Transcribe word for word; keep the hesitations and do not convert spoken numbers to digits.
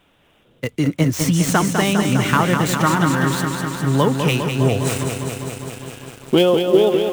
and, and see something? And how did astronomers locate Wolf? Well, well